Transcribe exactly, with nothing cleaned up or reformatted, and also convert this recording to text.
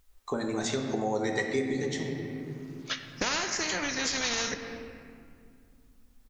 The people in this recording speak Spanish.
con animación como Detective Pikachu. Ah, sí, ya vi ese video.